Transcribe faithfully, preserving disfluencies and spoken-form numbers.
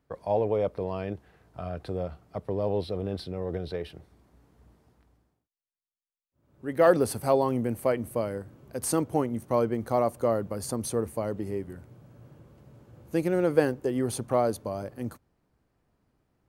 all the way up the line uh, to the upper levels of an incident organization. Regardless of how long you've been fighting fire, at some point you've probably been caught off guard by some sort of fire behavior. Think of an event that you were surprised by and